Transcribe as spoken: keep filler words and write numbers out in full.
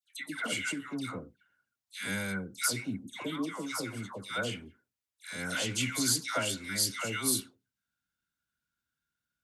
E, cara, fiquei perguntando. É, assim, quando eu estava fazendo faculdade, é, a gente tem os estágios, né? Estágio